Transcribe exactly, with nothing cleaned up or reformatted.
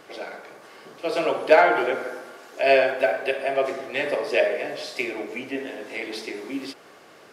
zaken. Het was dan ook duidelijk, uh, dat, de, en wat ik net al zei, hè, steroïden en het hele steroïden.